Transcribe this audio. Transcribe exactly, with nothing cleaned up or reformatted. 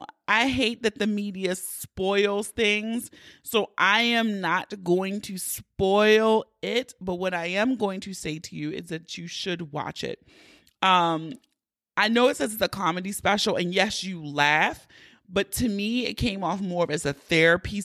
I hate that the media spoils things, so I am not going to spoil it, but what I am going to say to you is that you should watch it. Um, I know it says it's a comedy special, and yes, you laugh, but to me, it came off more of as a therapy